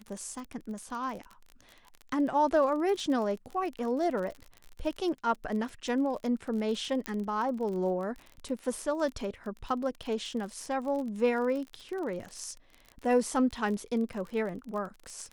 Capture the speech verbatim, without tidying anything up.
the second Messiah, and although originally quite illiterate, picking up enough general information and Bible lore to facilitate her publication of several very curious, though sometimes incoherent works.